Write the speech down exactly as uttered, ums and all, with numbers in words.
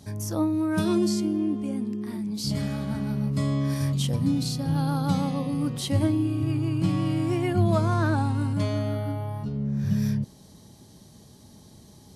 总让心变暗下，春宵全遗忘。